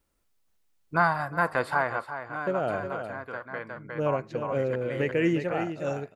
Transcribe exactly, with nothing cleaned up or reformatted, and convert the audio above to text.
น่าน่าจะใช่ครับน่าใช่ป่ะน่าจะน่าจะเป็นเมื่อรักช่วงเออเบเกอรี่ใช่ป่ะเออ